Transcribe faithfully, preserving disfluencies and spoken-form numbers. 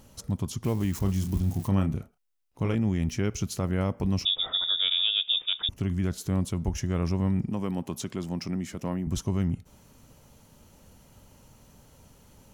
motocyklowy i wchodzi z budynku komendy. Kolejne ujęcie przedstawia podnoszenie, w których widać stojące w boksie garażowym nowe motocykle z włączonymi światłami błyskowymi.